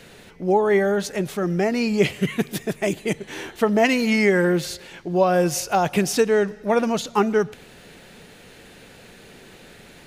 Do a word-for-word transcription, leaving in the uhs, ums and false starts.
Warriors, and for many years, thank you, for many years was uh, considered one of the most under